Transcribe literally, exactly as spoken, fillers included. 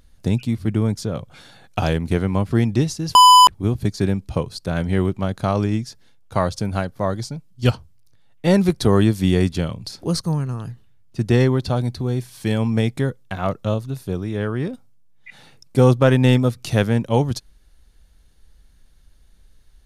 Thank you for doing so. I am Kevin Mumphrey, and this is We'll Fix It in Post. I'm here with my colleagues, Karsten Hype Farguson. Yeah. And Victoria V A Jones. What's going on? Today we're talking to a filmmaker out of the Philly area. Goes by the name of Kevin Overton.